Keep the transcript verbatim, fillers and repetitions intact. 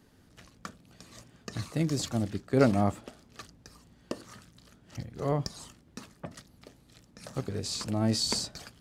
I think this is gonna be good enough. Here you go. Look at this nice